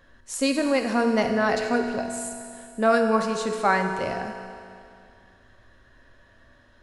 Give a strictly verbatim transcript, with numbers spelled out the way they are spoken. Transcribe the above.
Stephen went home that night hopeless, knowing what he should find there.